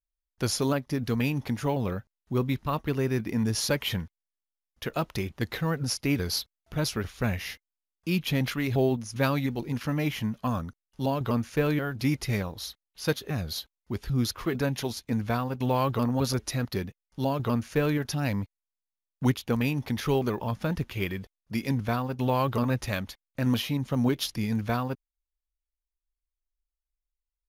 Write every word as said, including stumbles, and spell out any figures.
The selected domain controller will be populated in this section. To update the current status, press refresh. Each entry holds valuable information on logon failure details, such as with whose credentials invalid logon was attempted, logon failure time, which domain controller authenticated the invalid logon attempt, and machine from which the invalid